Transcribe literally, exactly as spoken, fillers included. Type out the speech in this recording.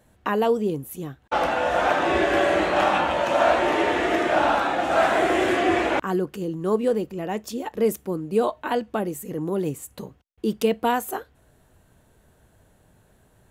a la audiencia. A lo que el novio de Clara Chía respondió al parecer molesto. ¿Y qué pasa?